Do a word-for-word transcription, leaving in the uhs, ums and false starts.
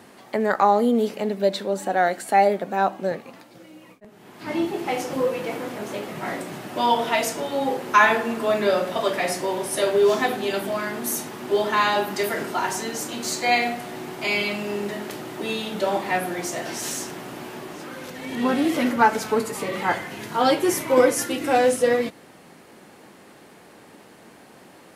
and they're all unique individuals that are excited about learning. How do you think high school will be different from Sacred Heart? Well, high school, I'm going to a public high school, so we won't have uniforms. We'll have different classes each day, and we don't have recess. What do you think about the sports at Sacred Heart? I like the sports because they're